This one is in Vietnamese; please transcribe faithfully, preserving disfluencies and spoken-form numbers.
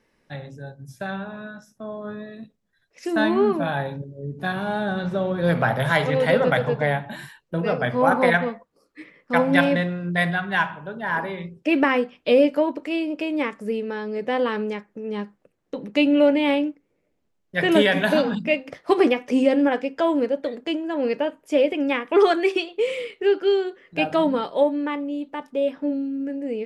Ngày dần xa xôi, sánh Chứ. phải người ta rồi. Ơi, bài đấy hay chứ, Ôi, thế thôi, mà thôi, mày thôi, thôi, không thôi. nghe. Đúng là mày quá Không, không, kém. không. Cập Không nhật nghe nền nền âm nhạc của nước nhà đi. cái bài ê có cái cái nhạc gì mà người ta làm nhạc nhạc tụng kinh luôn ấy anh. Tức Nhạc là thiền cái, đó. cái, cái không phải nhạc thiền mà là cái câu người ta tụng kinh xong rồi người ta chế thành nhạc luôn ý. cứ cứ cái câu Đã, mà Om Mani Padme Hum cái gì